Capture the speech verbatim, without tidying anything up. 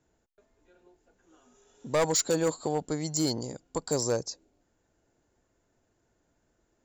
бабушка легкого поведения показать